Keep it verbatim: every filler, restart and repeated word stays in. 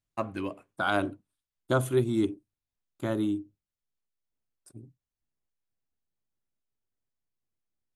عبد بقى تعال. كفر هي. كري.